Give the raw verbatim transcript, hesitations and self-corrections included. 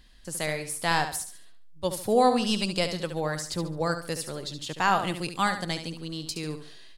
necessary steps before we even get to divorce to work this relationship out. And if we aren't, then I think we need to